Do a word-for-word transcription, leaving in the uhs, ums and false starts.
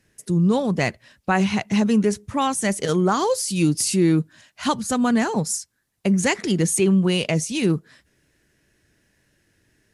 to know that by ha- having this process, it allows you to help someone else exactly the same way as you.